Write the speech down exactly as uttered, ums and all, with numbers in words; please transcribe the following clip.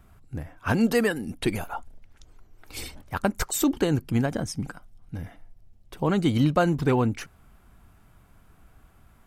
네, 안 되면 되게 하라. 약간 특수부대 느낌이 나지 않습니까? 네, 저는 이제 일반 부대원 출